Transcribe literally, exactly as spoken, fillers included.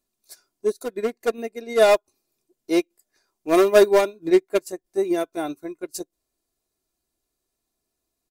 तो इसको डिलीट करने के लिए आप एक वन बाई वन डिलीट कर सकते हैं, यहाँ पे अनफ्रेंड कर सकते हैं।